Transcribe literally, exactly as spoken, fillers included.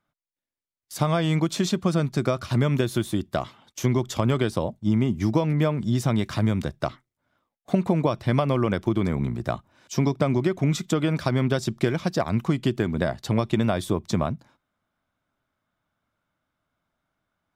상하이 인구 칠십 퍼센트가 감염됐을 수 있다. 중국 전역에서 이미 육억 명 이상이 감염됐다. 홍콩과 대만 언론의 보도 내용입니다. 중국 당국이 공식적인 감염자 집계를 하지 않고 있기 때문에 정확히는 알 수 없지만